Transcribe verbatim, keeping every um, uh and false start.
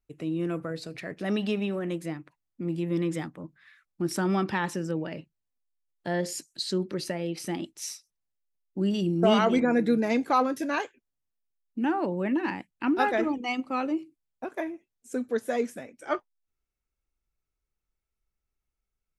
the universal church. Let me give you an example. Let me give you an example. When someone passes away, us super saved saints, we so are we going to do name calling tonight? No, we're not. I'm not okay. doing name calling. Okay. Super saved saints. Okay.